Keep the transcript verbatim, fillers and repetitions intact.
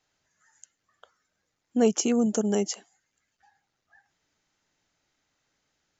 найти в интернете